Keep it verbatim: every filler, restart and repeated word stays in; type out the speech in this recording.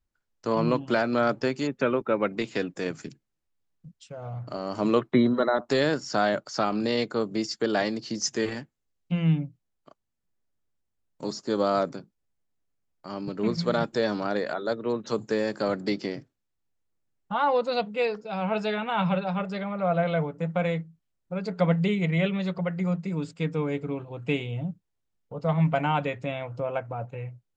तो हम लोग हम्म। प्लान बनाते हैं कि चलो कबड्डी खेलते हैं फिर। अच्छा। अ, हम लोग टीम बनाते हैं, सा, सामने एक बीच पे लाइन खींचते हैं। हम्म। उसके बाद हम रूल्स हम्म। बनाते हैं, हमारे अलग रूल्स होते हैं कबड्डी के। हाँ वो तो सबके, हर जगह ना, हर हर जगह मतलब अलग अलग होते हैं, पर एक मतलब जो कबड्डी रियल में जो कबड्डी होती है उसके तो एक रूल होते ही हैं। वो तो हम बना देते हैं, वो तो अलग बात है।